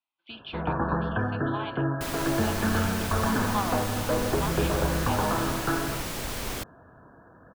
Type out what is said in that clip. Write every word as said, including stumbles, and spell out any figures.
Featured a cohesive lineup of Carl, Marshall, and